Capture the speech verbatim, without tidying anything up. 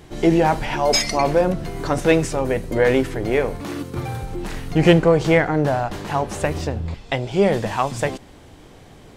If you have a health problem, counseling service ready for you. You can go here on the help section, and here the help section.